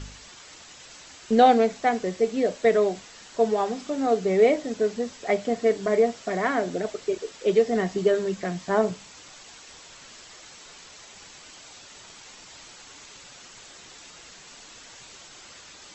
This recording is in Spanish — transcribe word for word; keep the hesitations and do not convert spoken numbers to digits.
No, no es tanto, es seguido, pero como vamos con los bebés, entonces hay que hacer varias paradas, ¿verdad? Porque ellos en la silla es muy cansados.